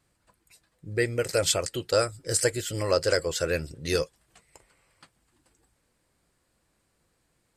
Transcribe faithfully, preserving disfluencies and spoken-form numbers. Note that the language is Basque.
Behin bertan sartuta, ez dakizu nola aterako zaren, dio.